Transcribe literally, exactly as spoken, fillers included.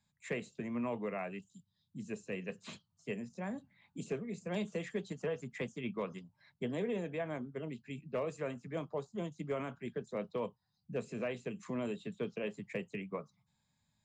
često ni mnogo raditi iza sedaca s jedne strane, i sa druge strane teško da će trajati četiri godine. Jer ne vjerujem da bi Ana Brnabić dolazila, niti bi on postavljala, niti bi ona prihvatila to da se zaista računa da će to trajati četiri godine.